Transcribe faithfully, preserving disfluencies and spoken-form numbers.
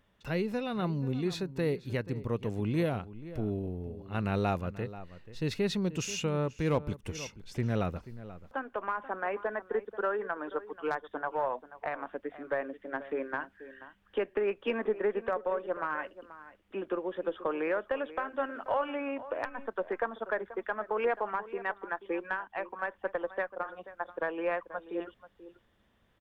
Θα ήθελα να μου μιλήσετε για την πρωτοβουλία που αναλάβατε σε σχέση με τους πυρόπληκτους στην Ελλάδα. Όταν το μάθαμε, ήταν τρίτη πρωί νομίζω που τουλάχιστον εγώ έμαθα τι συμβαίνει στην Αθήνα και εκείνη την τρίτη το απόγευμα λειτουργούσε το σχολείο. Τέλος πάντων όλοι αναστατωθήκαμε, σοκαριστήκαμε. Πολλοί από εμάς είναι από την Αθήνα, έχουμε έρθει τα τελευταία χρόνια στην Αυστραλία, έχουμε φίλους